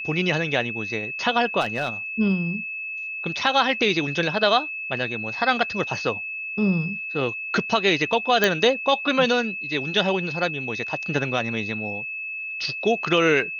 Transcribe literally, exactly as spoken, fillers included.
본인이 하는 게 아니고 이제 차가 할 거 아니야. 음, 그럼 차가 할 때 이제 운전을 하다가 만약에 뭐 사람 같은 걸 봤어. 음, 그래서 급하게 이제 꺾어야 되는데 꺾으면은 이제 운전하고 있는 사람이 뭐 이제 다친다든가 아니면 이제 뭐 죽고 그럴